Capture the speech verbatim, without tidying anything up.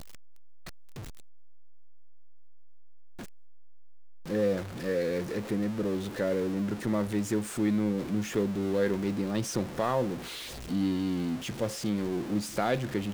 É, é, é tenebroso, cara. Eu lembro que uma vez eu fui no, no show do Iron Maiden lá em São Paulo. E, tipo assim, o, o estádio que a gente